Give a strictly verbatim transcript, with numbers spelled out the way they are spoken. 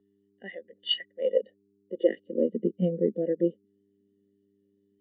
I have been checkmated, ejaculated the angry Butterby.